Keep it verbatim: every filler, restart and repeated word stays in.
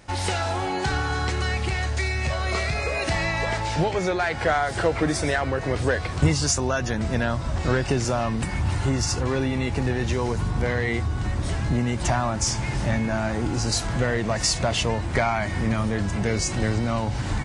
What was it like uh, co-producing the album working with Rick? He's just a legend, you know. Rick is, um, he's a really unique individual with very unique talents, and uh, he's a very like special guy, you know. There, there's, there's no